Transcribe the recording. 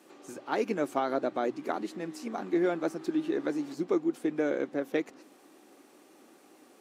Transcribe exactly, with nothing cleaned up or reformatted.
Es sind eigene Fahrer dabei, die gar nicht einem Team angehören, was natürlich, was ich super gut finde, perfekt.